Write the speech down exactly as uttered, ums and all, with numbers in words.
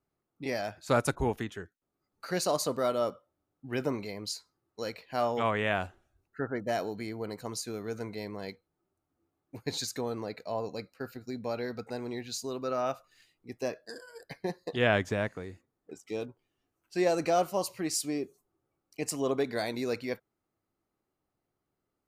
Yeah. So that's a cool feature. Chris also brought up rhythm games, like how oh yeah perfect that will be when it comes to a rhythm game. Like it's just going like all like perfectly butter, but then when you're just a little bit off, you get that. Yeah, exactly. It's good. So yeah, the Godfall's pretty sweet. It's a little bit grindy. Like you have